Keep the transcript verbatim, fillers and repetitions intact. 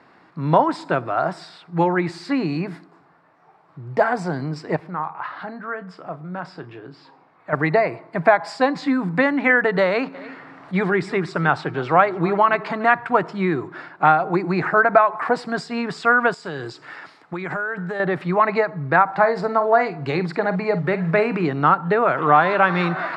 most of us will receive dozens, if not hundreds, of messages every day. In fact, since you've been here today, you've received some messages, right? We want to connect with you. Uh, we, we heard about Christmas Eve services. We heard that if you want to get baptized in the lake, Gabe's going to be a big baby and not do it, right? I mean,